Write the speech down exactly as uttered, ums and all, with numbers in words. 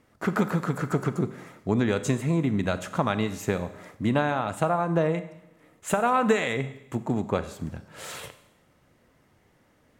크크크크크크크. 오늘 여친 생일입니다. 축하 많이 해주세요. 미나야 사랑한다. 사랑한다. 북구북구 하셨습니다.